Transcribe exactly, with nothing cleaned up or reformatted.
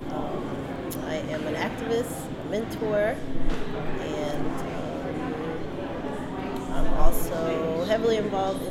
I am an activist, mentor, and um, I'm also heavily involved in